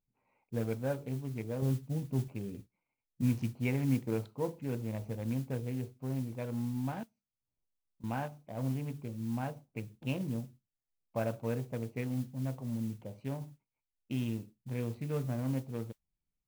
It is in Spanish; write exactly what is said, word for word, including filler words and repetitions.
La verdad, hemos llegado al punto que ni siquiera el microscopio ni las herramientas de ellos pueden llegar más, más a un límite más pequeño para poder establecer un- una comunicación y reducir los nanómetros